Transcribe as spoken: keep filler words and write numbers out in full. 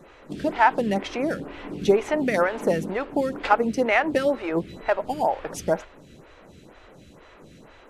could happen next year. Jason Barron says Newport, Covington, and Bellevue have all expressed